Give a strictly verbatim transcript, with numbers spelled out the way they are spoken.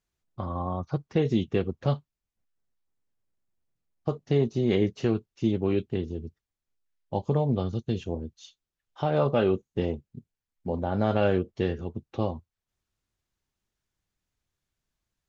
아, 서태지 이때부터? 서태지, 에이치 오 티 뭐 요때 이제. 어, 그럼 난 서태지 좋아했지. 하여가 요때, 뭐 나나라 요때서부터